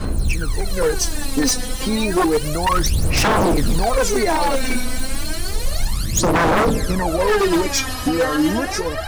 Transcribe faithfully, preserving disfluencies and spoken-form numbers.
of ignorance is he who ignores, surely ignores reality. So we're in a world in which we are literally